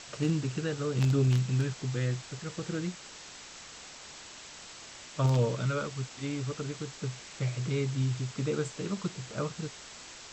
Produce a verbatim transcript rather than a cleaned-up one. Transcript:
ترند كده اللي هو اندومي اندومي في كوبايات، فاكر الفترة دي؟ اه انا بقى كنت ايه الفترة دي، كنت في اعدادي في ابتدائي، بس تقريبا كنت في اواخر